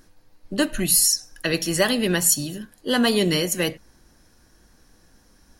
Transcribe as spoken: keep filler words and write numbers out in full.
De plus, avec les arrivées massives, la mayonnaise va être